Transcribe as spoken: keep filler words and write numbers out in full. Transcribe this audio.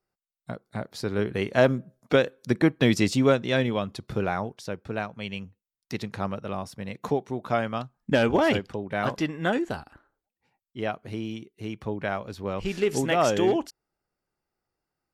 Absolutely. Um, but the good news is you weren't the only one to pull out. So pull out meaning didn't come at the last minute. Corporal Coma. No way. Pulled out. I didn't know that. Yep, he he pulled out as well. He lives Although, next door. To...